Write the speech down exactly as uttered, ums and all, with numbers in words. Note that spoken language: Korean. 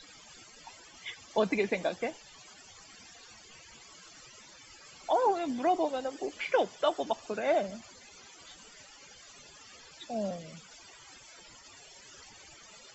어떻게 생각해? 어, 왜 물어보면은 뭐 필요 없다고 막 그래. 어.